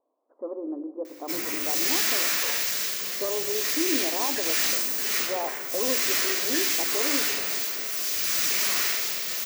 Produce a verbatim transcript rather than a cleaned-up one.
все время где-то кому-то надавнякала, то разреши мне радоваться за русских людей, которые